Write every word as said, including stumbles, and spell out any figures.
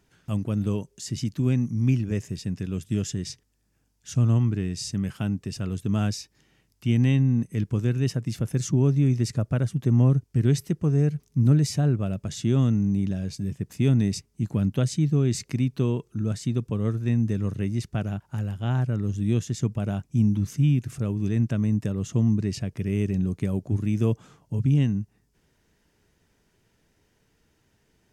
aun cuando se sitúen mil veces entre los dioses, son hombres semejantes a los demás, tienen el poder de satisfacer su odio y de escapar a su temor, pero este poder no les salva la pasión ni las decepciones, y cuanto ha sido escrito lo ha sido por orden de los reyes para halagar a los dioses o para inducir fraudulentamente a los hombres a creer en lo que ha ocurrido, o bien